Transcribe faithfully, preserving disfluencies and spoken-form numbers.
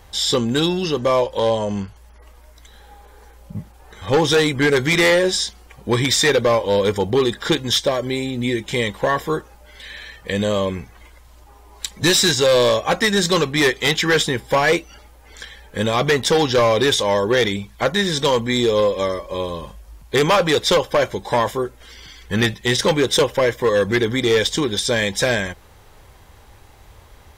some news about um, Jose Benavidez, what he said about uh, if a bullet couldn't stop me, neither can Crawford. And um, this is, uh, I think this is going to be an interesting fight. And I've been told y'all this already. I think it's going to be a, a, a, it might be a tough fight for Crawford, and it, it's going to be a tough fight for uh, Benavidez too at the same time.